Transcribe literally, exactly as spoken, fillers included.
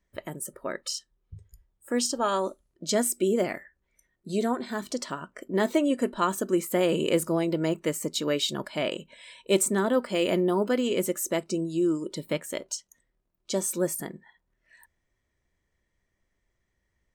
and support. First of all, just be there. You don't have to talk. Nothing you could possibly say is going to make this situation okay. It's not okay, and nobody is expecting you to fix it. Just listen.